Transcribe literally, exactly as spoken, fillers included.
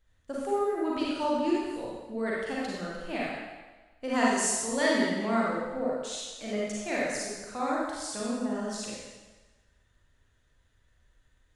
The former would be called beautiful, were it kept in repair. It has a splendid marble porch and a terrace with carved stone balustrade.